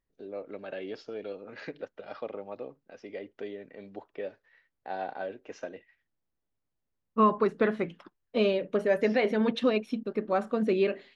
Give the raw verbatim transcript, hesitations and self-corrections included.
lo, lo maravilloso de lo- los trabajos remotos, así que ahí estoy en, en búsqueda a, a ver qué sale. Oh, pues perfecto. Eh, pues Sebastián, te deseo mucho éxito, que puedas conseguir